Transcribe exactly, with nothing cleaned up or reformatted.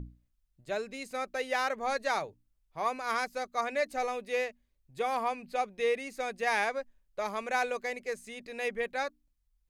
जल्दी सँ तैयार भऽ जाउ! हम अहाँसँ कहने छलहुँ जे जँ हम सब देरीसँ जायब तऽ हमरा लोकनिकेँ सीट नहि भेटत।